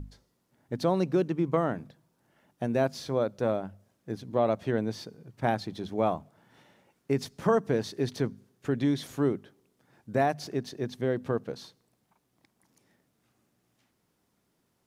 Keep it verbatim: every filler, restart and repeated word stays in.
It's only good to be burned. And that's what uh, is brought up here in this passage as well. Its purpose is to produce fruit. That's its, its very purpose.